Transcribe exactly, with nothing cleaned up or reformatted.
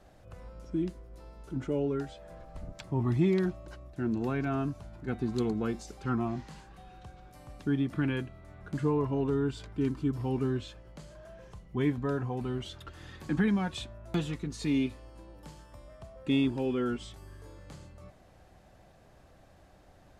See? Controllers. Over here, turn the light on. I got these little lights that turn on. three D printed controller holders, GameCube holders, Wavebird holders, and pretty much, as you can see, game holders,